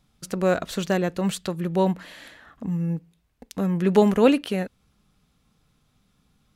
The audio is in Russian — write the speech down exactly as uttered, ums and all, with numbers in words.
с тобой обсуждали о том, что в любом, в любом ролике